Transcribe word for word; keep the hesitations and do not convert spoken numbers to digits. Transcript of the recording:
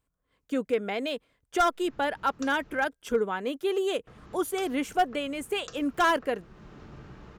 کیونکہ میں نے چوکی پر اپنا ٹرک چھڑوانے کے لیے اسے رشوت دینے سے انکار کر